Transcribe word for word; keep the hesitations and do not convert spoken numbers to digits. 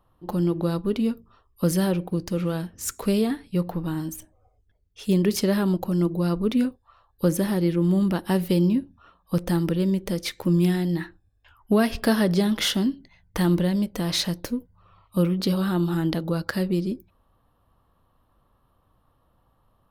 mukono gwa buryo oze aha ruguuto rwa square y'okubanza, hindukira aha mukono gwa buryo oze ahari Lumumba Avenue otambure mita kikumi ana. Wahika aha junction tambura mita ashatu orugyeho aha muhanda gwa kabiri.